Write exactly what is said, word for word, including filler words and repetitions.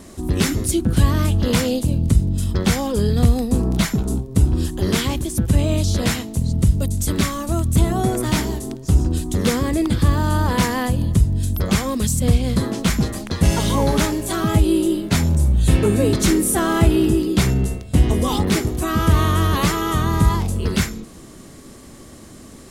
to crying all alone. Life is precious, but tomorrow tells us to run and hide from ourselves. I hold on tight, reach inside, I walk with pride.